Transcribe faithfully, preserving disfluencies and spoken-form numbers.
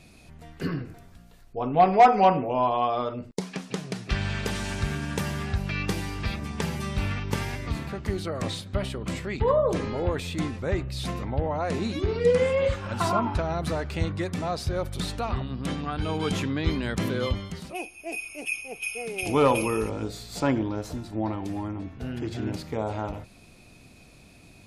One, one, one, one, one. Cookies are a special treat. Ooh. The more she bakes, the more I eat. And sometimes I can't get myself to stop. Mm-hmm. I know what you mean there, Phil. Well, we're uh, singing lessons, one oh one. I'm mm-hmm. teaching this guy how to